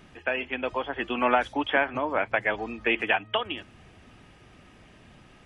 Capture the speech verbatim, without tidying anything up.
está diciendo cosas y tú no la escuchas, ¿no? Hasta que algún te dice ya Antonio.